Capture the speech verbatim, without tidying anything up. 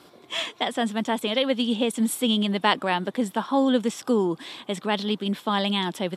That sounds fantastic. I don't know whether you hear some singing in the background because the whole of the school has gradually been filing out over